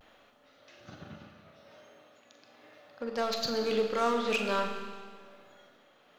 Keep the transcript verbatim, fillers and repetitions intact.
когда установили браузер на